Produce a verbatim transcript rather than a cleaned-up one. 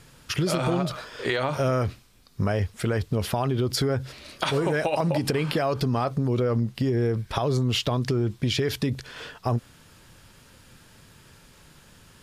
Schlüsselbund. Äh, ja. Äh, mei, vielleicht noch Fahne dazu. Alle oh. am Getränkeautomaten oder am Ge- Pausenstandel beschäftigt. Am